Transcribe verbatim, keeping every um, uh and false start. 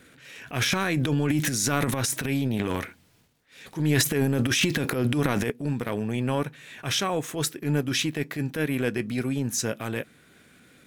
Așa ai domolit zarva străinilor. Cum este înădușită căldura de umbra unui nor, așa au fost înădușite cântările de biruință ale